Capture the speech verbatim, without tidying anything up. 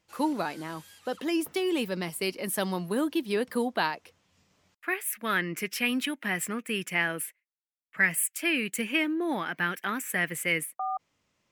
call right now, but please do leave a message and someone will give you a call back. Press one to change your personal details. Press two to hear more about our services.